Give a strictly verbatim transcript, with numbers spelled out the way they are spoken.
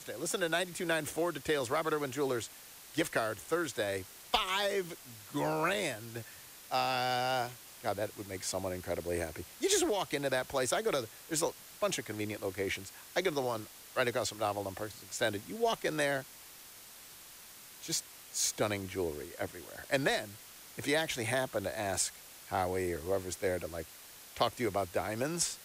Listen to ninety-two point nine Ford details. Robert Irwin Jewelers gift card Thursday. Five grand. Uh, God, that would make someone incredibly happy. You just walk into that place. I go to, there's a bunch of convenient locations. I go to the one right across from Donald and Perkins Extended. You walk in there, just stunning jewelry everywhere. And then, if you actually happen to ask Howie or whoever's there to like talk to you about diamonds,